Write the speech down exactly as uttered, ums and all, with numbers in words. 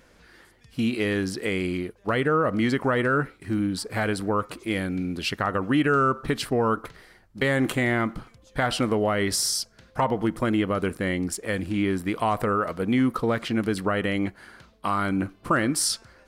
He is a writer, a music writer, who's had his work in the Chicago Reader, Pitchfork, Bandcamp, Passion of the Weiss, probably plenty of other things. And he is the author of a new collection of his writing on Prince